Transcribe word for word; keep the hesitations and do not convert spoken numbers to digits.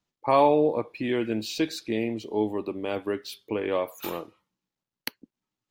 Powell appeared in six games over the Mavericks' playoff run.